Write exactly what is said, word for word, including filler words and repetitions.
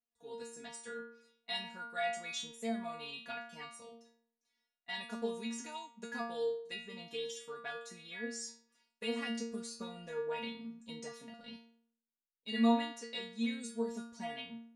school this semester, and her graduation ceremony got cancelled. And a couple of weeks ago, the couple, they've been engaged for about two years, they had to postpone their wedding indefinitely. In a moment, a year's worth of planning